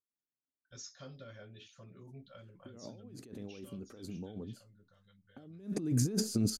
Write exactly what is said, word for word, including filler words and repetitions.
Es kann daher nicht von irgendeinem einzelnen Always getting away from the present moment. Our mental existence